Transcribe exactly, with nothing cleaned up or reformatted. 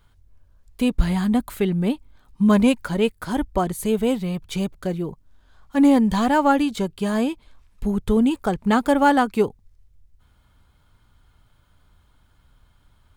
તે ભયાનક ફિલ્મે મને ખરેખર પરસેવે રેબઝેબ કર્યો અને અંધારાવાળી જગ્યાએ ભૂતોની કલ્પના કરવા લાગ્યો.